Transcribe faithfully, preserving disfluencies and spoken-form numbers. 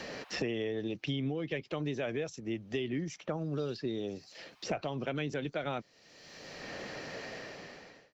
C'est... Puis moi, quand il tombe des averses, c'est des déluges qui tombent. Là. C'est... Puis ça tombe vraiment isolé par en